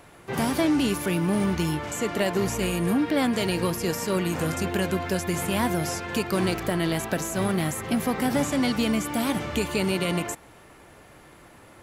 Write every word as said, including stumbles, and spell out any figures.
Cada envío Freemundi se traduce en un plan de negocios sólidos y productos deseados que conectan a las personas enfocadas en el bienestar, que generan